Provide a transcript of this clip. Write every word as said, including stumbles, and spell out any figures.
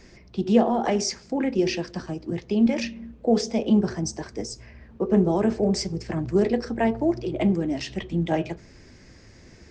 Die D A eis volle deursigtigheid oor tenders, koste en begunstigdes. Openbare fondse moet verantwoordelik gebruik word en inwoners verdien duidelik